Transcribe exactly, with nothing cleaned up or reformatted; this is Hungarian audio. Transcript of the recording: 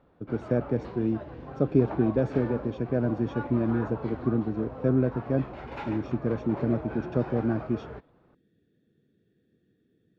Szerkesztői, szakértői beszélgetések, elemzések milyen nézetek a különböző területeken, nagyon sikeres új tematikus csatornák is.